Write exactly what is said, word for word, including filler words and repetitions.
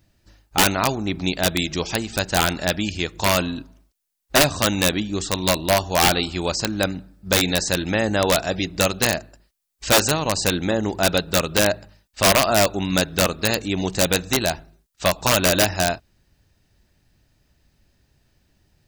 عن عون بن أبي جحيفة عن أبيه قال: آخى النبي صلى الله عليه وسلم بين سلمان وأبي الدرداء، فزار سلمان أبا الدرداء فرأى أم الدرداء متبذلة، فقال لها: